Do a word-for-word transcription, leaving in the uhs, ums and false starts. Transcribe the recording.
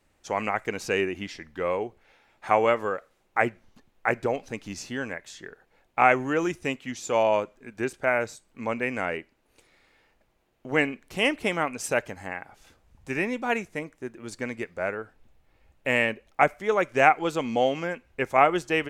So I'm not going to say that he should go. However, I I don't think he's here next year. I really think you saw this past Monday night when Cam came out in the second half, did anybody think that it was going to get better? And I feel like that was a moment, if I was David